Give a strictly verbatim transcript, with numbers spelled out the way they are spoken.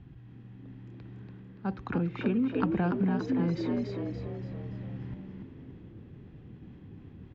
открой фильм обратная связь